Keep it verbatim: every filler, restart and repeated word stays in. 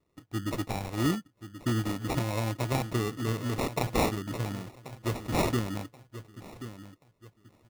pubblicitari, quindi diciamo avevamo pagato le, le spazzature, diciamo, di affezione, di affezione, di affezione.